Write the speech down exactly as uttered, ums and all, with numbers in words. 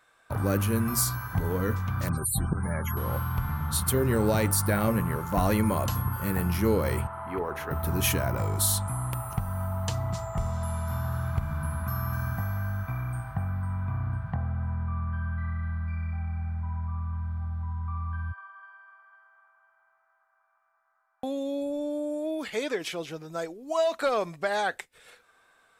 legends, lore, and the supernatural. So turn your lights down and your volume up and enjoy your trip to the shadows. Oh, hey there, children of the night. Welcome back